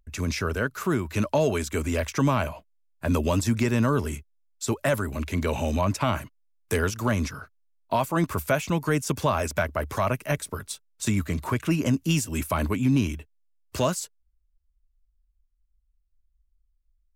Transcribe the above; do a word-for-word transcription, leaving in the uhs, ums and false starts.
to ensure their crew can always go the extra mile, and the ones who get in early so everyone can go home on time. There's Grainger, offering professional-grade supplies backed by product experts so you can quickly and easily find what you need. Plus,